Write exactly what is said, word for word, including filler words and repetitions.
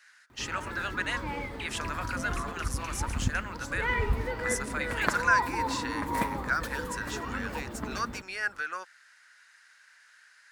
שלא יכולים לדבר ביניהם, אי אפשר דבר כזה, אנחנו יכולים לחזור לשפה שלנו, לדבר בשפה העברית. צריך להגיד שגם הרצל שהוא העריץ לא דמיין ולא